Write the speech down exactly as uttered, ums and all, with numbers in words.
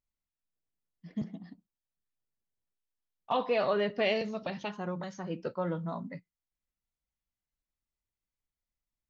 Ok, o después me puedes pasar un mensajito con los nombres.